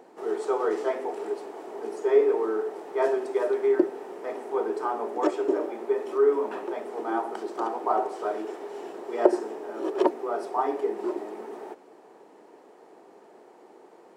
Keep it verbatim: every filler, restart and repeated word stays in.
We're so very thankful for this, this day that we're gathered together here. Thankful for the time of worship that we've been through, and we're thankful now for this time of Bible study. We ask that uh, bless Mike and, and